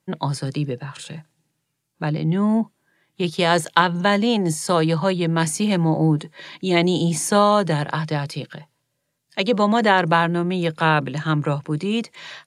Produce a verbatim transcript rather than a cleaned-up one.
آزادی ببخشه. بله، نوح یکی از اولین سایه های مسیح موعود یعنی عیسی در عهد عتیقه. اگه با ما در برنامه قبل همراه بودید،